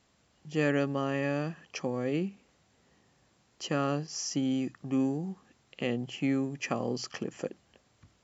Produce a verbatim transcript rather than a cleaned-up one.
Jeremiah Choy Chia Shi Lu and Hugh Charles Clifford